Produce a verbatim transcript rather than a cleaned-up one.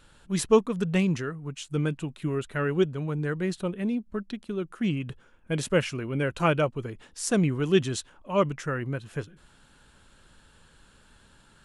We spoke of the danger which the mental cures carry with them when they're based on any particular creed, and especially when they're tied up with a semi-religious, arbitrary metaphysic.